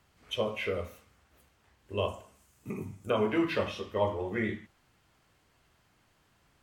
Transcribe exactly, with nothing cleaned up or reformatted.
touch of blood. Now we do trust that God will read